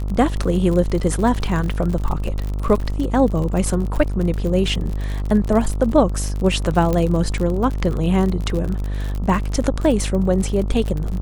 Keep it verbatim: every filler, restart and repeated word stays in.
Deftly he lifted his left hand from the pocket, crooked the elbow by some quick manipulation, and thrust the books, which the valet most reluctantly handed to him, back to the place from whence he had taken them.